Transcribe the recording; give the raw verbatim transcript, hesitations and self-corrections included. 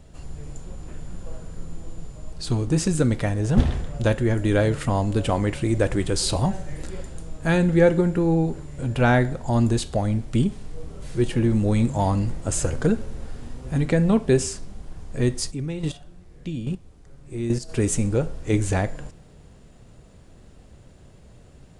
So this is the mechanism that we have derived from the geometry that we just saw, and we are going to drag on this point P, which will be moving on a circle, and you can notice its image T is tracing a exact